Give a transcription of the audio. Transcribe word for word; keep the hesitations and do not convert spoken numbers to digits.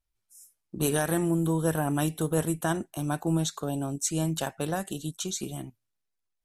Bigarren Mundu Gerra amaitu berritan emakumezkoen ontzien txapelak iritsi ziren.